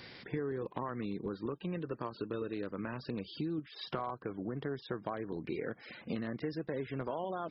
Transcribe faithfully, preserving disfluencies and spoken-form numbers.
Imperial Army was looking into the possibility of amassing a huge stock of winter survival gear in anticipation of all-out